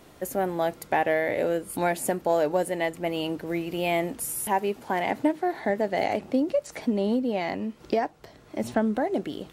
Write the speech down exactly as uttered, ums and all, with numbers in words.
This one looked better. It was more simple. It wasn't as many ingredients. Happy Planet. I've never heard of it. I think it's Canadian. Yep. It's from Burnaby.